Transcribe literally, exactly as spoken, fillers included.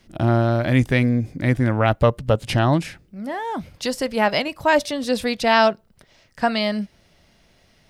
Uh, anything, anything to wrap up about the challenge? No, just if you have any questions, just reach out, come in.